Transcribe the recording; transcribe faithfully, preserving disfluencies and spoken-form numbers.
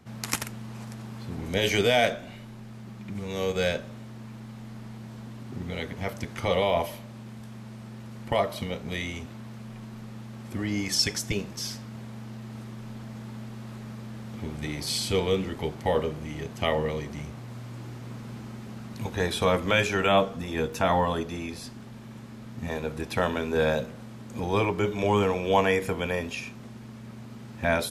So we measure that, you'll know that we're going to have to cut off approximately three sixteenths of the cylindrical part of the uh, tower L E D. Okay, so I've measured out the uh, tower L E Ds and have determined that a little bit more than one eighth of an inch has